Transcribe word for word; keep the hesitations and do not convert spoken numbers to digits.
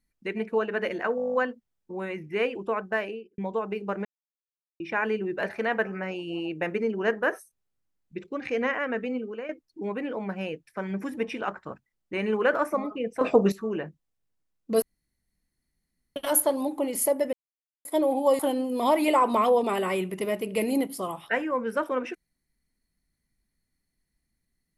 ده ابنك هو اللي بدأ الاول وازاي، وتقعد بقى ايه الموضوع بيكبر منه يشعلل، ويبقى الخناقه بدل ما هي ما بين الولاد بس، بتكون خناقه ما بين الولاد وما بين الامهات، فالنفوس بتشيل اكتر، لان الولاد اصلا ممكن يتصالحوا بسهوله. بس اصلا ممكن يسبب يتخانق وهو يخلق النهار يلعب معاه هو مع العيل، بتبقى تتجنني بصراحه. ايوه بالظبط، وانا بشوف